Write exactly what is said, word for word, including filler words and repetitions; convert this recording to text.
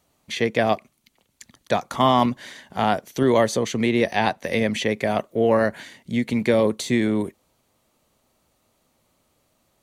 shakeout dot com uh, through our social media at the A M Shakeout, or you can go to